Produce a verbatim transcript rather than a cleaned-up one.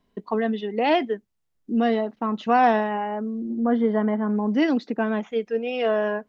des problèmes, je l'aide. Moi, enfin, tu vois, euh, moi, j'ai jamais rien demandé, donc j'étais quand même assez étonnée. Euh,